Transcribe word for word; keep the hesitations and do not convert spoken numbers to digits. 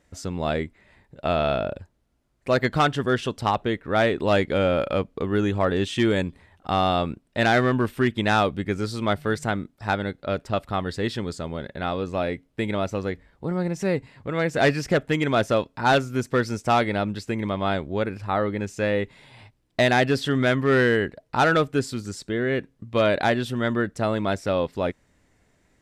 some like uh like a controversial topic, right? Like a, a, a really hard issue. And um and I remember freaking out because this was my first time having a, a tough conversation with someone, and I was like thinking to myself, I was like, what am I gonna say? What am I gonna say? I just kept thinking to myself as this person's talking, I'm just thinking in my mind, what is Jairo gonna say? And I just remembered, I don't know if this was the spirit, but I just remember telling myself, like,